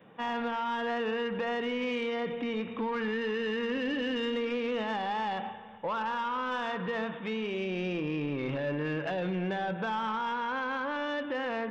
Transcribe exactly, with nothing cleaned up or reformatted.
على البرية كلها وأعاد فيها الأمن بعد